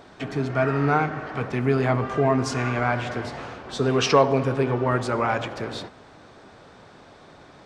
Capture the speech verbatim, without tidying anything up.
Adjectives better than that, but they really have a poor understanding of adjectives. So they were struggling to think of words that were adjectives.